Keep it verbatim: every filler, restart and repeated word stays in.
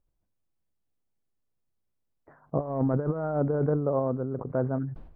اه، ما ده بقى ده ده اللي اه ده اللي كنت عايز اعمله.